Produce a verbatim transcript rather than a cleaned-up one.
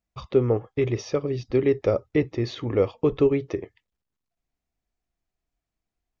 Le département et les services de l'État étaient sous leur autorité.